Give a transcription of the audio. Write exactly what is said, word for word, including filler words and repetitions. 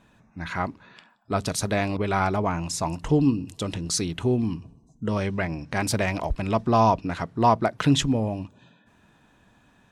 นะครับเราจัดแสดงเวลาระหว่างสองทุ่มจนถึงสี่ทุ่มโดยแบ่งการแสดงออกเป็นรอบๆนะครับรอบละครึ่งชั่วโมง